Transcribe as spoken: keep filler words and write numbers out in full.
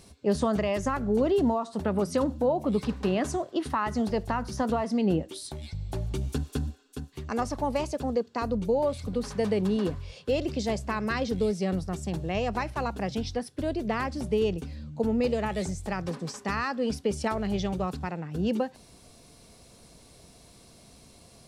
Eu sou Andréa Zaguri e mostro para você um pouco do que pensam e fazem os deputados estaduais mineiros. A nossa conversa é com o deputado Bosco, do Cidadania. Ele, que já está há mais de doze anos na Assembleia, vai falar para a gente das prioridades dele, como melhorar as estradas do estado, em especial na região do Alto Paranaíba,